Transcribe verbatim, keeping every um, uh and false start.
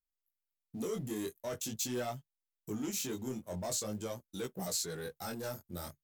N'oge ọchịchị ya, Olusegun Obasanjo lekwasịrị anya na